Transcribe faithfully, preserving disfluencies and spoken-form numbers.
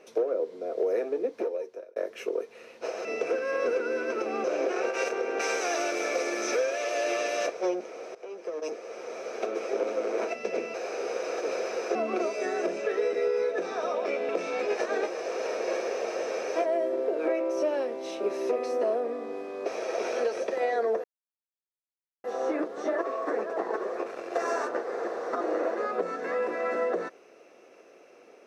spoiled in that way and manipulate that, actually. Ain't, ain't going. Every touch you fix them. Understand what you just